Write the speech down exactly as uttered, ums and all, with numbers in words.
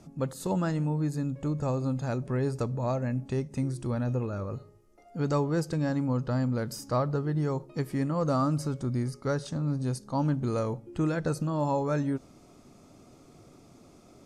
But so many movies in two thousand help raise the bar and take things to another level. Without wasting any more time, let's start the video. If you know the answers to these questions, just comment below to let us know how well you